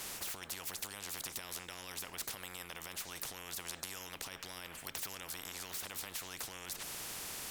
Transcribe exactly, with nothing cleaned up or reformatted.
for a deal for three hundred fifty thousand dollars that was coming in that eventually closed. There was a deal in the pipeline with the Philadelphia Eagles that eventually closed.